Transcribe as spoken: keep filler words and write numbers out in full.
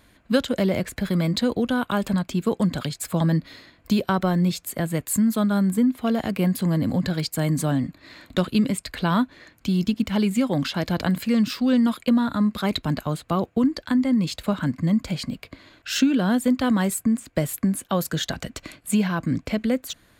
virtuelle Experimente oder alternative Unterrichtsformen, die aber nichts ersetzen, sondern sinnvolle Ergänzungen im Unterricht sein sollen. Doch ihm ist klar, die Digitalisierung scheitert an vielen Schulen noch immer am Breitbandausbau und an der nicht vorhandenen Technik. Schüler sind da meistens bestens ausgestattet. Sie haben Tablets,